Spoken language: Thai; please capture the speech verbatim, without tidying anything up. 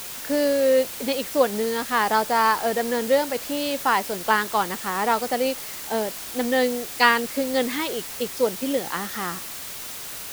คือในอีกส่วนหนึ่งอะค่ะเราจะเอ่อดำเนินเรื่องไปที่ฝ่ายส่วนกลางก่อนนะคะเราก็จะรีบเอ่อดำเนินการคืนเงินให้อีกอีกส่วนที่เหลืออะค่ะ